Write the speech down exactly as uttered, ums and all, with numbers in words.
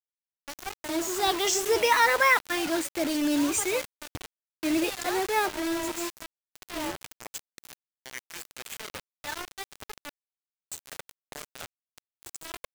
Ben size arkadaşlar size bir araba yapmayı göstereyim en iyisi. Yani bir araba yapıyoruz.